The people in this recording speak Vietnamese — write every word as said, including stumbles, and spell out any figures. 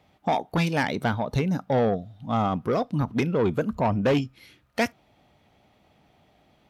họ quay lại và họ thấy là ồ, uh, blog Ngọc đến rồi vẫn còn đây. Các